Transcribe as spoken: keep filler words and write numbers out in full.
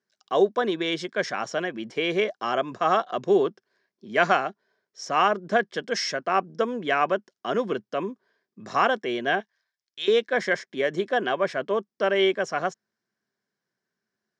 औपनिवेशिकशासनविधेः आरम्भः अभूत्, यः सार्धचतुश्शताब्दं यावत् अनुवृत्तं, भारतेन एकषष्ट्यधिकनवशतोत्तरैकसहस्र